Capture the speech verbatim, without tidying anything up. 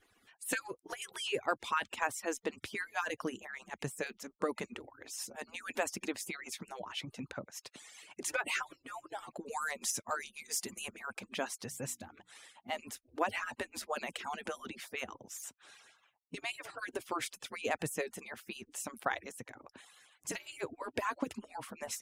So lately, our podcast has been periodically airing episodes of Broken Doors, a new investigative series from the Washington Post. It's about how no-knock warrants are used in the American justice system and what happens when accountability fails. You may have heard the first three episodes in your feed some Fridays ago. Today, we're back with more from this